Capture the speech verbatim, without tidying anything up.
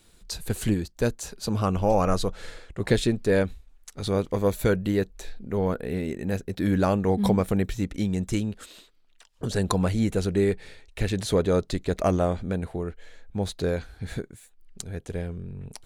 förflutet som han har. Alltså, då kanske inte... Alltså att vara född i ett, då, i ett u-land och mm. komma från i princip ingenting och sen komma hit. Alltså det är kanske inte så att jag tycker att alla människor måste... vad heter det,